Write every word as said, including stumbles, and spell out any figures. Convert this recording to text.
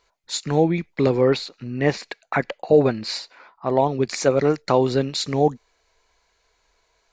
Snowy plovers nest at Owens, along with several thousand snow geese.